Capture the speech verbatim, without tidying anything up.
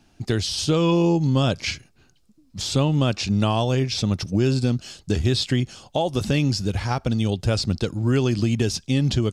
there's so much, so much knowledge, so much wisdom, the history, all the things that happen in the Old Testament that really lead us into a